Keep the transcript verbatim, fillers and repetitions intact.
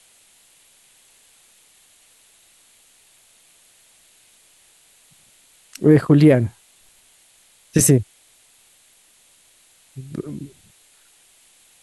Eh, Julián. Sí, sí.